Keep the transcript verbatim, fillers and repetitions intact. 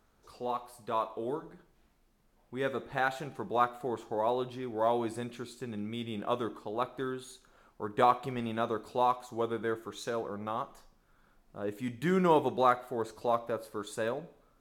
clocks dot org. We have a passion for Black Forest horology. We're always interested in meeting other collectors or documenting other clocks, whether they're for sale or not. Uh, if you do know of a Black Forest clock that's for sale,